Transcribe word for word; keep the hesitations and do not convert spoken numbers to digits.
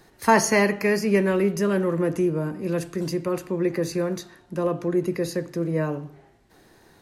Fa cerques i analitza la normativa i les principals publicacions de la política sectorial.